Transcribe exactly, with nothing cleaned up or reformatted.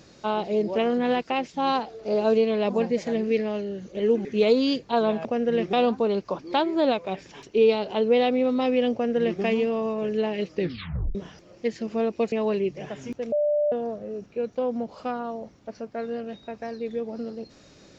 entraron a la casa, eh, abrieron la puerta y se les vino el, el humo. Y ahí arrancó cuando les cayeron por el costado de la casa. Y al, al ver a mi mamá vieron cuando les cayó la, el techo. Eso fue por mi abuelita. Así que eh, quedó todo mojado. Para tratar de rescatar, y vio cuando le